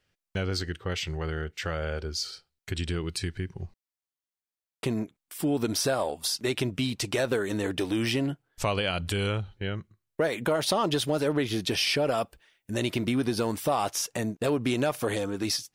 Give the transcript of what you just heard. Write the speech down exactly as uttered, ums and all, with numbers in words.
That is a good question, whether a triad is, could you do it with two people? Can fool themselves. They can be together in their delusion. Folie à deux, yeah. Right. Garcon just wants everybody to just shut up, and then he can be with his own thoughts, and that would be enough for him, at least